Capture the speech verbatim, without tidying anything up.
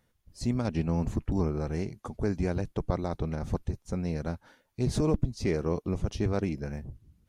Si immagina un futuro da re con quel dialetto parlato nella Fortezza Nera e il solo pensiero lo faceva ridere.